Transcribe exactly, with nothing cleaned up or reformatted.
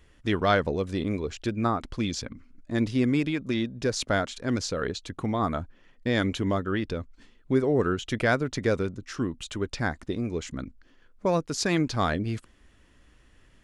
The arrival of the English did not please him, and he immediately dispatched emissaries to Cumana and to Margarita, with orders to gather together the troops to attack the Englishmen, while at the same time he